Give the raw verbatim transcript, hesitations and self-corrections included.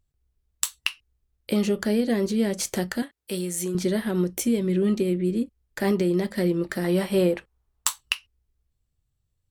Enjoka y'erangi ya kitaka eyezingire aha muti emirundi ebiri kandi eine akarimi kaayo aheeru.